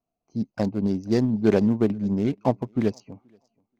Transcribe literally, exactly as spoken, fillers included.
indonésienne de la Nouvelle-Guinée en population.